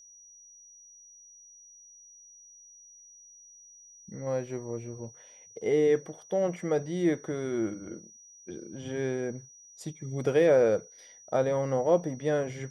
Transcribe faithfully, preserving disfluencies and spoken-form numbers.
Ouais, je vois, je vois. Et pourtant, tu m'as dit que euh, je, si tu voudrais euh, aller en Europe, eh bien, je